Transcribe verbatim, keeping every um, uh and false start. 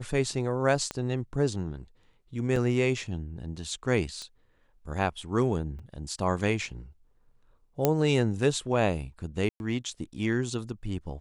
facing arrest and imprisonment, humiliation and disgrace, perhaps ruin and starvation. Only in this way could they reach the ears of the people.